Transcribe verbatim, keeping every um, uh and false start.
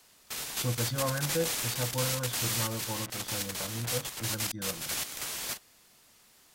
Sucesivamente, ese acuerdo es firmado por otros ayuntamientos y remitido al rey.